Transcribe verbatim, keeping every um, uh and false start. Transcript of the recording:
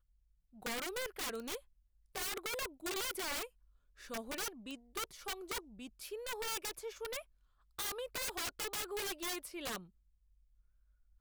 গরমের কারণে তারগুলো গলে যাওয়ায় শহরের বিদ্যুৎ সংযোগ বিচ্ছিন্ন হয়ে গেছে শুনে আমি তো হতবাক হয়ে গিয়েছিলাম!